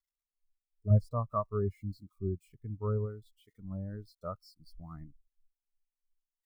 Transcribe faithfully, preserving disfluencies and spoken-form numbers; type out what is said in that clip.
Livestock operations include chicken broilers, chicken layers, ducks, and swine.